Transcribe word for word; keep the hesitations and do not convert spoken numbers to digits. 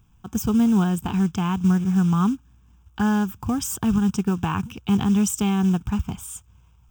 what this woman was that her dad murdered her mom, of course I wanted to go back and understand the preface